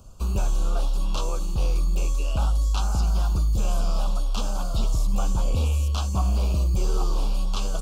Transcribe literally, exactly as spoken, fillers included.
Nothing like the morning, nigga. See, I'm a gun, I get this money. My name is